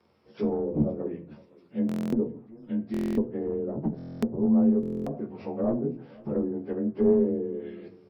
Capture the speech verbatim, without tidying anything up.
Yo la gallina. Entiendo, entiendo que las por una y otra parte no son grandes, pero evidentemente